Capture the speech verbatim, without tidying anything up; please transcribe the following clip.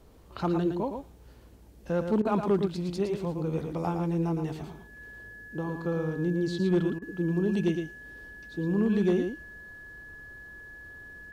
xam nañ ko pour nga am productivité il faut nga wér balaa nga ne naan ne fa donc nit ñi suñu wérul duñu mën a liggéey suñu mënul liggéey